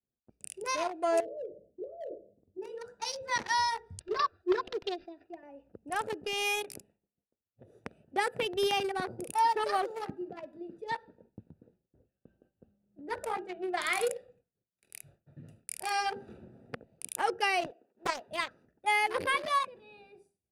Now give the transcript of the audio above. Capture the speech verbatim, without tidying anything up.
Nee, nee, nee, nog even, uh, nog, nog een keer zeg jij. Nog een keer. Dat vind ik niet helemaal goed. Uh, dat hoort niet bij het liedje. Dat hoort er niet bij. Uh, Oké, okay. Nee, ja. Uh, we gaan naar...